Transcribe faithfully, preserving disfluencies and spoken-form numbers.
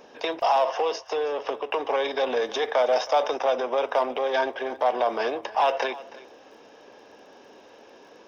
timp a fost făcut un proiect de lege care a stat într-adevăr cam doi ani prin Parlament. A trecut